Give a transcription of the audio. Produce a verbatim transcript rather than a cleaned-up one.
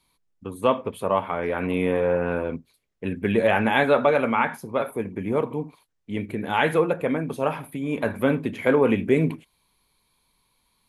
بالظبط بصراحة يعني آه، البلي... يعني عايز بقى لما عكسك بقى في البلياردو، يمكن عايز اقول لك كمان بصراحة في ادفانتج حلوة للبنج.